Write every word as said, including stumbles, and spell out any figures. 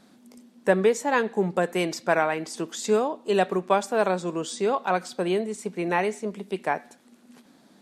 També seran competents per a la instrucció i la proposta de resolució a l'expedient disciplinari simplificat.